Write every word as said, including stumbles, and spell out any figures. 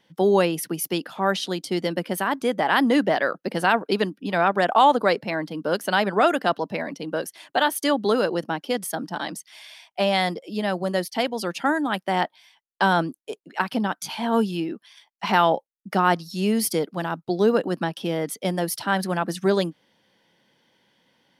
voice, we speak harshly to them, because I did that. I knew better, because I even, you know, I read all the great parenting books, and I even wrote a couple of parenting books, but I still blew it with my kids sometimes. And, you know, when those tables are turned like that, um, it, I cannot tell you how God used it when I blew it with my kids in those times when I was really